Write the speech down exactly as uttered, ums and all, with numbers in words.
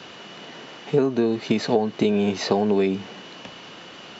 He'll do his own thing in his own way.